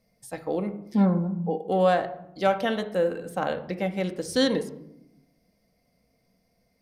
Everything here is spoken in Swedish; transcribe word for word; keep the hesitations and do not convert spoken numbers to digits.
station. Mm. Och, och jag kan lite så här, det kanske är lite cyniskt